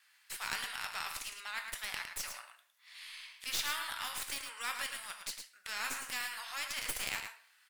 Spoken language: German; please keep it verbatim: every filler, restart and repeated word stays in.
vor allem aber auf die Marktreaktion. Wir schauen auf den Robinhood Börsengang. Heute ist der